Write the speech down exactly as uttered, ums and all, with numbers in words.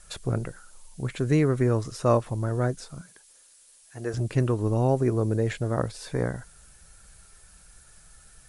splendor, which to thee reveals itself on my right side, and is enkindled with all the illumination of our sphere.